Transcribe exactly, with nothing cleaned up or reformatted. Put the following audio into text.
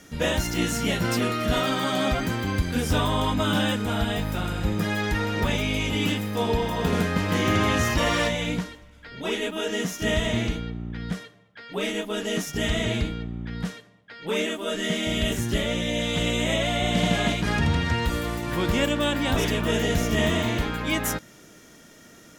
Best is yet to come, 'cause all my life I waited for this day, waited for this day, waited for this day, waited for this day. Forget about yesterday, waited for this day. It's